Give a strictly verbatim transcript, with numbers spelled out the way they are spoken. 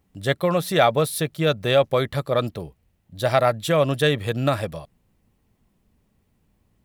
ଯେକୌଣସି ଆବଶ୍ୟକୀୟ ଦେୟ ପଇଠ କରନ୍ତୁ, ଯାହା ରାଜ୍ୟ ଅନୁଯାୟୀ ଭିନ୍ନ ହେବ ।